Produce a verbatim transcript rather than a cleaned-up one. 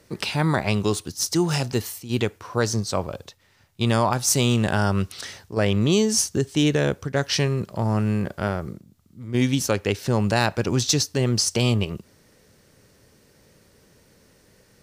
camera angles but still have the theatre presence of it. You know, I've seen um, Les Mis, the theatre production on um, movies, like they filmed that, but it was just them standing.